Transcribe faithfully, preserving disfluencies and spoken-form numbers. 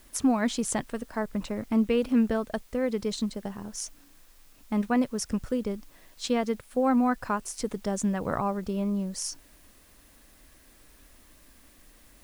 Once more she sent for the carpenter, and bade him build a third addition to the house. And when it was completed, she added four more cots to the dozen that were already in use.